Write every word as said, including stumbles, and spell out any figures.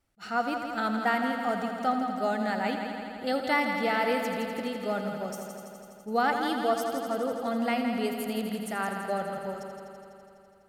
भावित आम्दानी अधिकतम गर्नलाई एउटा ग्यारेज बिक्री गर्नुहोस् वा यी वस्तुहरू अनलाइन बेच्ने विचार गर्नुहोस्।